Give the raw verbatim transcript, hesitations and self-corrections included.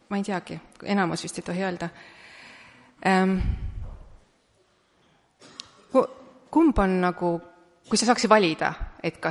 ma ei teagi, enamus vist ei tohi öelda. Ähm, kumb on nagu, kui sa saaks valida, et kas